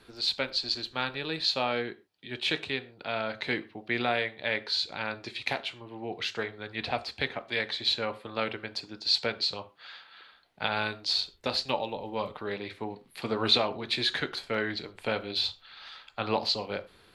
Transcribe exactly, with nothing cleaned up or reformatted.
the dispensers is manually, so your chicken uh, coop will be laying eggs, and if you catch them with a water stream, then you'd have to pick up the eggs yourself and load them into the dispenser. And that's not a lot of work really for, for the result, which is cooked food and feathers and lots of it.